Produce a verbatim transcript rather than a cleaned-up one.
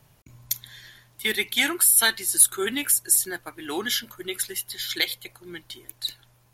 Die Regierungszeit dieses Königs ist in der babylonischen Königsliste schlecht dokumentiert.